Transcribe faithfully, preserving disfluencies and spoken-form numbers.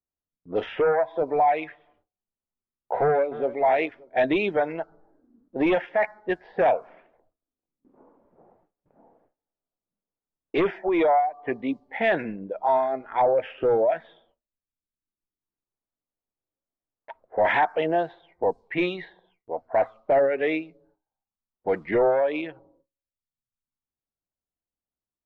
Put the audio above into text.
the source of life, cause of life, and even the effect itself. If we are to depend on our source for happiness, for peace, for prosperity, for joy,